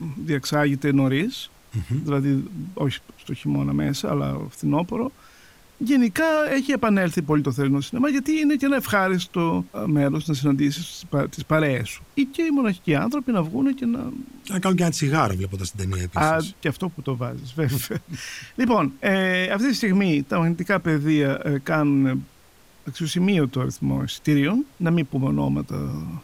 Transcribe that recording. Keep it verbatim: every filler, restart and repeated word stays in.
διεξάγεται νωρίς, mm-hmm. δηλαδή όχι στο χειμώνα μέσα, αλλά φθινόπωρο. Γενικά έχει επανέλθει πολύ το θερινό σινεμά, γιατί είναι και ένα ευχάριστο μέρος να συναντήσεις τις παρέες σου. Ή και οι μοναχικοί άνθρωποι να βγουν και να. Να κάνουν και ένα τσιγάρο βλέποντας την ταινία επίσης. Α, και αυτό που το βάζεις, βέβαια. Λοιπόν, ε, αυτή τη στιγμή τα μαγνητικά πεδία ε, κάνουν αξιοσημείωτο αριθμό εισιτήριων. Να μην πούμε ονόματα